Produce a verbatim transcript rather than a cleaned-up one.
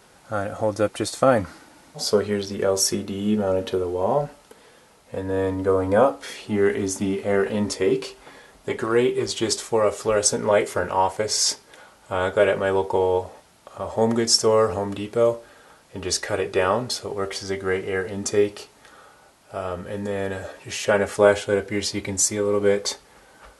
uh, and it holds up just fine. So here's the L C D mounted to the wall, and then going up here is the air intake. The grate is just for a fluorescent light for an office. uh, I got it at my local uh, home goods store, Home Depot, and just cut it down so it works as a great air intake. Um, and then uh, just shine a flashlight up here so you can see a little bit.